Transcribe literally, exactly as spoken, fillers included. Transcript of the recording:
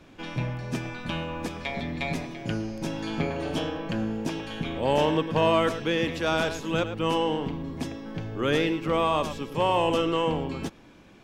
On the park bench I slept on, raindrops are falling on